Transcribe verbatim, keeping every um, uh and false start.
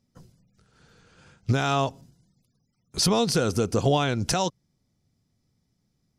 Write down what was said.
Now, Simone says that the Hawaiian Tel